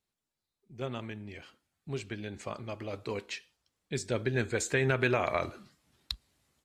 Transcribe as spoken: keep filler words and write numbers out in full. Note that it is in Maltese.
Dan għamilnieh mhux billi nfaqna bla doċċ, iżda billi investejna bil-għaqal.